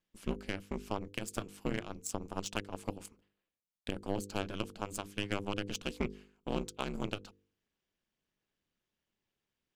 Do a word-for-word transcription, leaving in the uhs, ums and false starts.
Flughäfen von gestern früh an zum Warnstreik aufgerufen. Der Großteil der Lufthansa-Flieger wurde gestrichen und hundert